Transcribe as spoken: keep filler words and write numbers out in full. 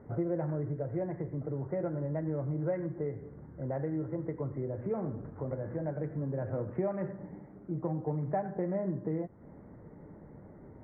A partir de las modificaciones que se introdujeron en el año dos mil veinte en la ley de urgente consideración con relación al régimen de las adopciones y concomitantemente